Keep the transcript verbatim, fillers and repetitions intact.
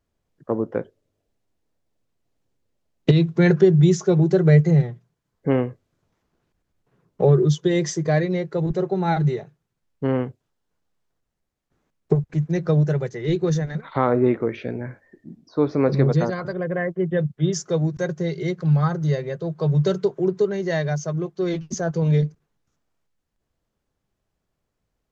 कबूतर। एक पेड़ पे बीस कबूतर बैठे हैं हम्म। और उस पे एक शिकारी ने एक कबूतर को मार दिया, हम्म। तो कितने कबूतर बचे? यही क्वेश्चन है ना? हाँ, यही क्वेश्चन है। सोच समझ के मुझे जहां बताना। तक लग रहा है कि जब बीस कबूतर थे, एक मार दिया गया, तो कबूतर तो उड़ तो नहीं जाएगा, सब लोग तो एक ही साथ होंगे।